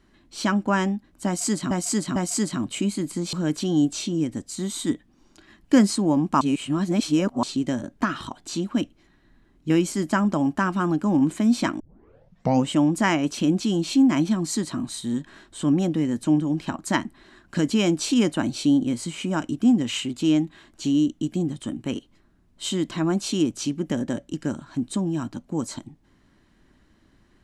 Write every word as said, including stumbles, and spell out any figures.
相关在市场在市场在市场趋势之下和经营企业的知识，更是我们保洁循环企业学习的大好机会。有一次，张董大方的跟我们分享宝雄在前进新南向市场时所面对的种种挑战，可见企业转型也是需要一定的时间及一定的准备，是台湾企业急不得的一个很重要的过程。